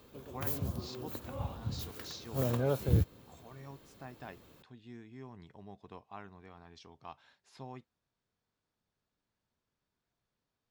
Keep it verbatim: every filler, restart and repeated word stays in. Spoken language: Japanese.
これに絞った話をしようと思って、これを伝えたいというように思うことあるのではないでしょうか。そういった